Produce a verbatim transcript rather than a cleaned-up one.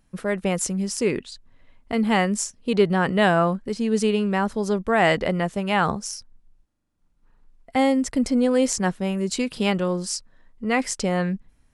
for advancing his suit, and hence he did not know that he was eating mouthfuls of bread and nothing else. And continually snuffing the two candles next him,